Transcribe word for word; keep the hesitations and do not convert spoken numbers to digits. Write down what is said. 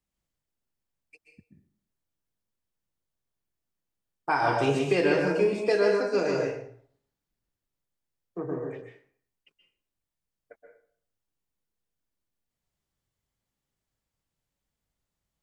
Ah, eu tenho esperança que o Esperança ganhe.